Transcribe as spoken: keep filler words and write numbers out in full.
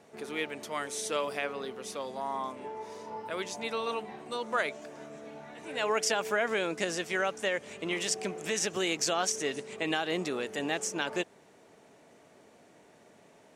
Because we had been touring so heavily for so long that we just need a little little break. I think that works out for everyone, because if you're up there and you're just visibly exhausted and not into it, then that's not good.